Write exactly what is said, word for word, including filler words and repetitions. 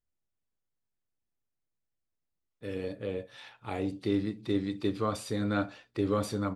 É, é. Aí teve, teve, teve uma cena, teve uma cena